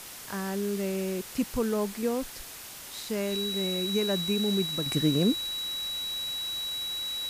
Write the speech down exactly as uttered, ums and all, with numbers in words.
על טיפולוגיות של ילדים ומתבגרים.